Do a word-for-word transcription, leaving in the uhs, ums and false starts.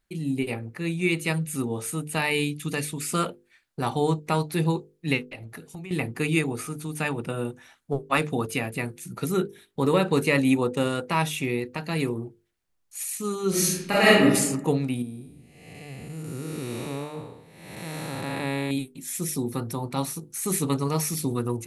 一两个月这样子，我是在住在宿舍，然后到最后两个后面两个月，我是住在我的我外婆家这样子。可是我的外婆家离我的大学大概有四大概五十公里，四十五分钟到四四十分钟到四十五分钟